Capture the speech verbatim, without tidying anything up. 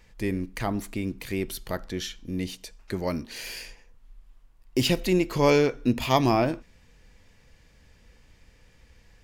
den Kampf gegen Krebs praktisch nicht gewonnen. Ich habe die Nicole ein paar Mal